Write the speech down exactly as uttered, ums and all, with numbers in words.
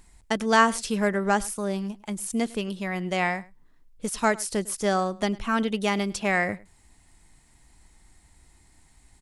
At last he heard a rustling and sniffing here and there. His heart stood still, then pounded again in terror.